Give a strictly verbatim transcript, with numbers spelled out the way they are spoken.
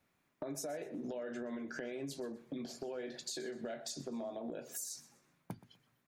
On site, large Roman cranes were employed to erect the monoliths.